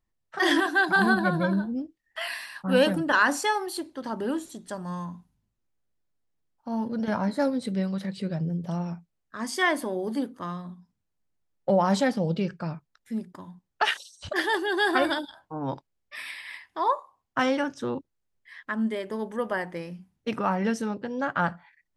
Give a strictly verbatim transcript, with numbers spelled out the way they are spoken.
아닌데, 맹? 왜? 아시아. 근데 아시아 음식도 다 매울 수 있잖아. 아, 근데 아시아 음식 매운 거 잘 기억이 안 난다. 아시아에서 어딜까? 어, 아시아에서 어디일까? 그니까. 알, 어, 어? 알려줘. 안 돼. 너가 물어봐야 돼. 이거 알려주면 끝나? 아,